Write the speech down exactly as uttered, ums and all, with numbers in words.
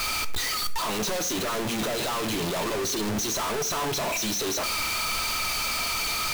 行車時間預計較原有路線節省三十至四十